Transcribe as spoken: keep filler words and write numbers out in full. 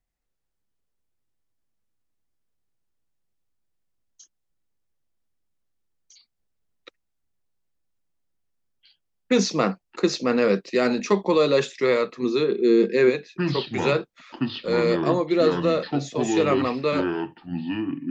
Kısmen, kısmen evet. Yani çok kolaylaştırıyor hayatımızı. Ee, evet, çok Kısmen, güzel. Ee, kısmen evet. ama biraz Yani da çok sosyal anlamda kolaylaştırıyor hayatımızı.